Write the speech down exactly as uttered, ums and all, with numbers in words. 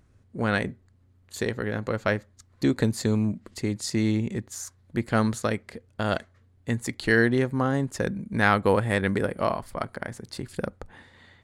when I say, for example, if I do consume T H C, it's becomes like uh insecurity of mine to now go ahead and be like, oh fuck guys, I chiefed up.